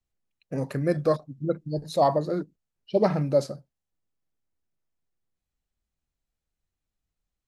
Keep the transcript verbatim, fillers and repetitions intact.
وكمية ضغط وكمية حاجات صعبة زي شبه هندسة.